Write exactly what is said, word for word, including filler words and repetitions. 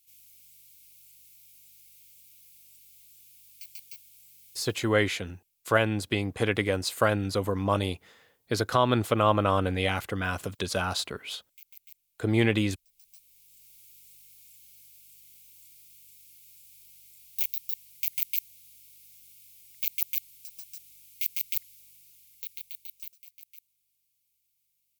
Situation, friends being pitted against friends over money, is a common phenomenon in the aftermath of disasters. Communities